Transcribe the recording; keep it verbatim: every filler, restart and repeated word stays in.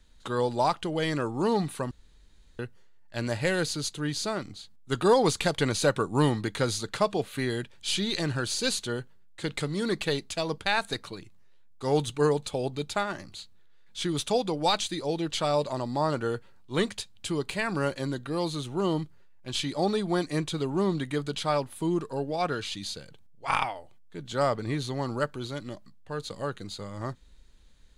girl locked away in a room from her and the Harris's three sons. The girl was kept in a separate room because the couple feared she and her sister could communicate telepathically, Goldsboro told the Times. She was told to watch the older child on a monitor linked to a camera in the girls' room, and she only went into the room to give the child food or water, she said. Wow, good job. And he's the one representing parts of Arkansas, huh?